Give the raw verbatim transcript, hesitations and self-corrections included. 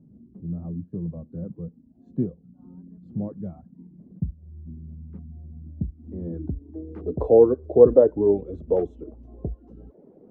You know how we feel about that, but still, smart guy. And the quarter, quarterback room is bolstered.